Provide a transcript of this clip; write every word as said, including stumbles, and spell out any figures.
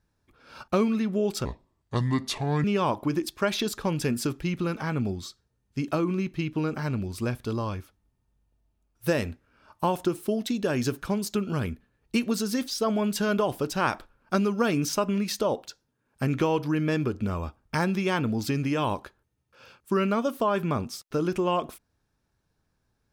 Only water, and the tiny ark with its precious contents of people and animals, the only people and animals left alive. Then, after forty days of constant rain, it was as if someone turned off a tap, and the rain suddenly stopped, and God remembered Noah and the animals in the ark. For another five months the little ark